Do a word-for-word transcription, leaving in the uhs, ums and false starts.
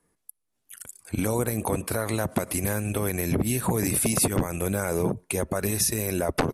Logra encontrarla patinando en el viejo edificio abandonado que aparece en la portada.